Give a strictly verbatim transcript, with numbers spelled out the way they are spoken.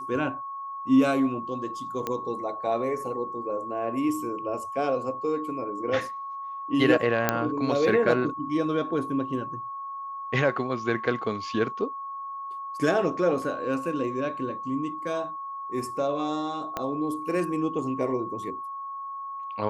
esperar. Y hay un montón de chicos rotos la cabeza, rotos las narices, las caras, o sea, todo hecho una desgracia. Y, y era, era la, como la cerca vereda, al... pues, ya no había puesto, imagínate. Era como cerca al concierto. Claro, claro, o sea, esa es la idea, que la clínica estaba a unos tres minutos en carro del concierto. Oh,